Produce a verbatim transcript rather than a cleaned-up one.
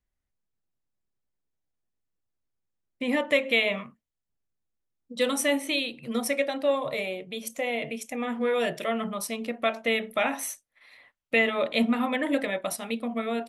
Fíjate que yo no sé si, no sé qué tanto eh, viste, viste más Juego de Tronos, no sé en qué parte vas, pero es más o menos lo que me pasó a mí con Juego de